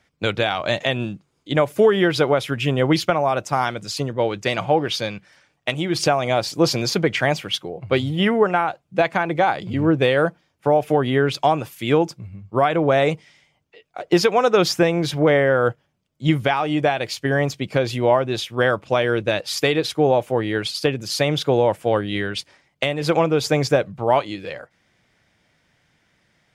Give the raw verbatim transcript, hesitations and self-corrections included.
No doubt. And, and, you know, four years at West Virginia, we spent a lot of time at the Senior Bowl with Dana Holgorsen, and he was telling us, listen, this is a big transfer school, but you were not that kind of guy. You mm-hmm. were there for all four years on the field mm-hmm. right away. Is it one of those things where you value that experience because you are this rare player that stayed at school all four years, stayed at the same school all four years, and is it one of those things that brought you there?